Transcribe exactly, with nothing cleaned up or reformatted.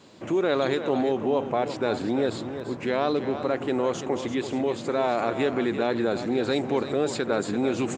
Ela retomou boa parte das linhas, o diálogo para que nós conseguíssemos mostrar a viabilidade das linhas, a importância das linhas, o